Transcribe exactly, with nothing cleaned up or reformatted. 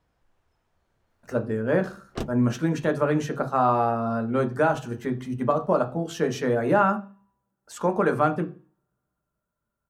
לדרך, ואני משלים שני דברים שככה לא הדגשת, וכשדיברת פה על הקורס שהיה, אז קודם כל הבנתם